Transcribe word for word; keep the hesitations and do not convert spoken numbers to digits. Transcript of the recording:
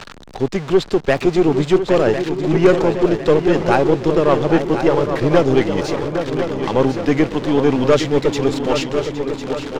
ক্ষতিগ্রস্ত প্যাকেজের অভিযোগ করায় কুরিয়ার কোম্পানির তরফে দায়বদ্ধতার অভাবের প্রতি আমার ঘৃণা ধরে গিয়েছিল। আমার উদ্বেগের প্রতি ওদের উদাসীনতা ছিল স্পষ্ট।